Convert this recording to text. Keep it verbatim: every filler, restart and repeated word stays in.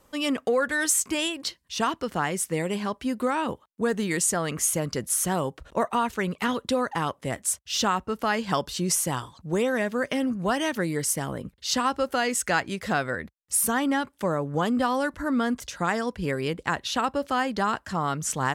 million orders stage? Shopify's there to help you grow. Whether you're selling scented soap or offering outdoor outfits, Shopify helps you sell. Wherever and whatever you're selling, Shopify's got you covered. Sign up for a one dollar per month trial period at shopify.com slash